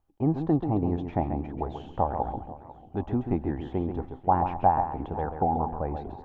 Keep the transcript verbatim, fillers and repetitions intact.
Instantaneous change was startling. The two figures seemed to flash back into their former places.